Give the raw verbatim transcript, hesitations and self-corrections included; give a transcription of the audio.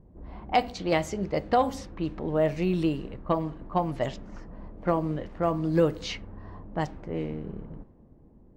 Actually, I think that those people were really com converts from, from Lodz, but uh,